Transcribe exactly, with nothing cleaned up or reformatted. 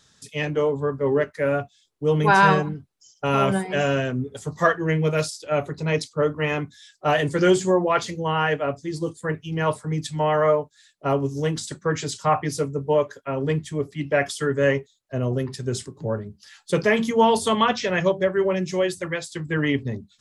Andover, Billerica, Wilmington. Wow. Uh, oh, nice. um, for partnering with us uh, for tonight's program. Uh, and for those who are watching live, uh, please look for an email from me tomorrow uh, with links to purchase copies of the book, a link to a feedback survey, and a link to this recording. So thank you all so much, and I hope everyone enjoys the rest of their evening.